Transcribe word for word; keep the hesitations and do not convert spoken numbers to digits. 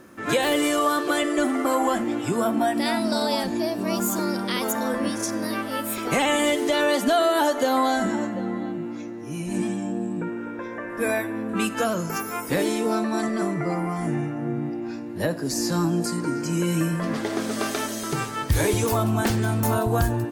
Girl, you are my number one. You are my number one. Download your favorite song at Original Hits. And there is no other one. Yeah. Girl, because girl, you are my number one. Like a song to the day. Girl, you are my number one.